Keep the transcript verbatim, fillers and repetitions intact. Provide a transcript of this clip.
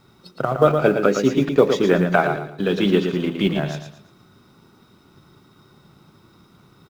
Es troba al Pacífic occidental: les illes Filipines.